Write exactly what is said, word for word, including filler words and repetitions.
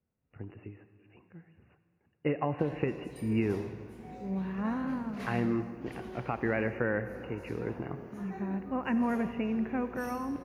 parentheses, fingers. It also fits you. Wow. I'm yeah, a copywriter for Kay Jewelers now. Oh my God. Well, I'm more of a Shane Co. girl.